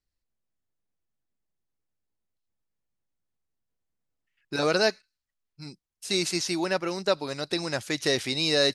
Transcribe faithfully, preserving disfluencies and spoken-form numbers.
La verdad, mm, sí, sí, sí, buena pregunta porque no tengo una fecha definida.